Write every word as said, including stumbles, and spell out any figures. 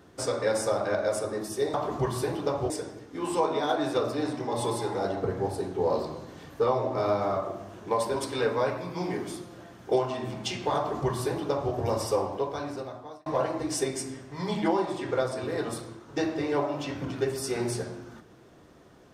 essa, essa, essa deficiência, quatro por cento da população, e os olhares, às vezes, de uma sociedade preconceituosa. Então, ah, nós temos que levar em números, onde vinte e quatro por cento da população, totalizando a quase quarenta e seis milhões de brasileiros, detém algum tipo de deficiência.